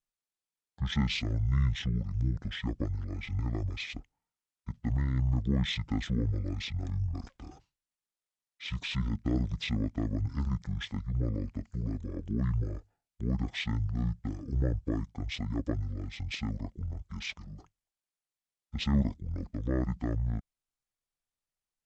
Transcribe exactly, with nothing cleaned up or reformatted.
Kyseessä on niin suuri muutos japanilaisen elämässä, että me emme voi sitä suomalaisina ymmärtää. Siksi he tarvitsevat aivan erityistä Jumalalta tulevaa voimaa voidakseen löytää oman paikkansa japanilaisen seurakunnan keskellä. Ja seurakunnalta vaaditaan myös